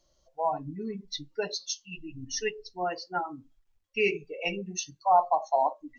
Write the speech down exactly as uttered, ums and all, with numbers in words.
waren nun zu kostspieligen Schutzmaßnahmen gegen die englischen Kaperfahrten